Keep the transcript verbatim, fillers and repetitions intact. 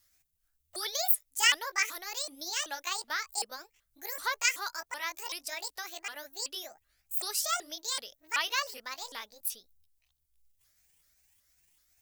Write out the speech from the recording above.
Police ଯାନବାହନରେ ନିଆଁ ଲଗାଇବା ଏବଂ ଗୃହଦାହ ଅପରାଧରେ ଜଡ଼ିତ ହେବାର ଭିଡିଓ ସୋସିଆଲ ମିଡିଆରେ ଭାଇରାଲ ହେବାରେ ଲାଗିଛି।